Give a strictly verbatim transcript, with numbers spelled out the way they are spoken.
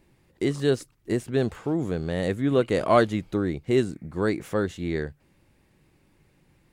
it's just, it's been proven, man. If you look at R G three, his great first year,